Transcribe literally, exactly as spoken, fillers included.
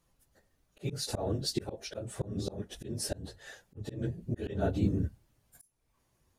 Kingstown ist die Hauptstadt von Sankt Vincent und den Grenadinen.